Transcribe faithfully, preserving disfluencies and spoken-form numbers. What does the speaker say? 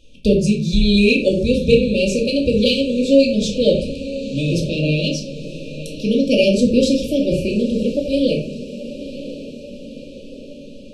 Το Τζιγκίλι, ο οποίος μπαίνει μέσα και είναι παιδιά, είναι νομίζω η μασκότ ναι. της παρέας. Και είναι ο Μακαριάδης, ο οποίος έχει φαγωθεί να του βρει κοπέλα.